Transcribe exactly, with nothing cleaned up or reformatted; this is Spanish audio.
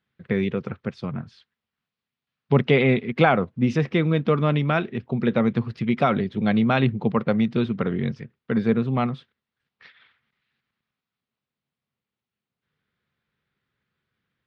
pedir otras personas. Porque, eh, claro, dices que un entorno animal es completamente justificable. Es un animal y es un comportamiento de supervivencia. Pero en seres humanos,